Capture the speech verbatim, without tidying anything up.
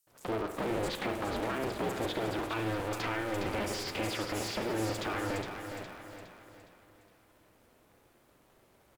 For those people's minds, both those guys are either retiring, in this case, or considering retirement.